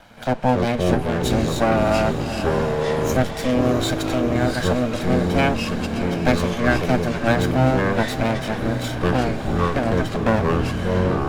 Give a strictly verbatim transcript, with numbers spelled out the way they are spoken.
couple weeks of these uh, fifteen, sixteen years or something between the camps. Basically, I kept in high school, best man checkers, and, you know, just about